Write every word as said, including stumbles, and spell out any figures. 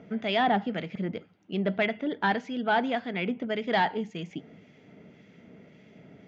தயாராகி வருகிறது. இந்த படத்தில் அரசியல்வாதியாக நடித்து வருகிறார் எஸ் ஏ சி.